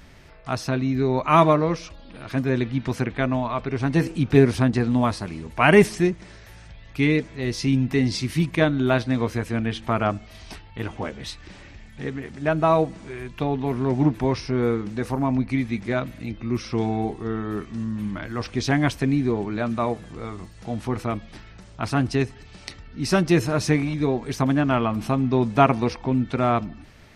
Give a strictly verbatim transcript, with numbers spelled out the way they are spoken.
ha salido Ábalos, la gente del equipo cercano a Pedro Sánchez, y Pedro Sánchez no ha salido. Parece que eh, se intensifican las negociaciones para el jueves. Eh, le han dado eh, todos los grupos eh, de forma muy crítica, incluso eh, los que se han abstenido le han dado eh, con fuerza a Sánchez, y Sánchez ha seguido esta mañana lanzando dardos contra